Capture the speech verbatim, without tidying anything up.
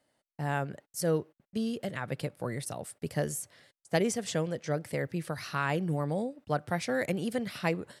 Um, so be an advocate for yourself, because studies have shown that drug therapy for high normal blood pressure and even high